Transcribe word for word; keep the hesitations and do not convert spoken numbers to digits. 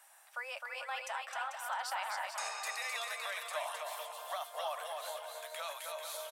Free at greenlight.com slash iHeart. Today on the Great Talk, Rough Water, the Ghost.